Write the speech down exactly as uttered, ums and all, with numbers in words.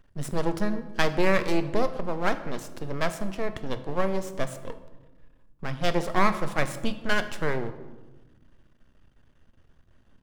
Miss Middleton, I bear a bit of a likeness to the messenger to the glorious despot. My head is off if I speak not true.